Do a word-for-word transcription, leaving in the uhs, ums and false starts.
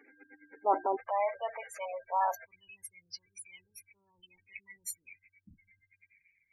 La falta de protecciones dadas por los incendios judiciales todavía permanecía.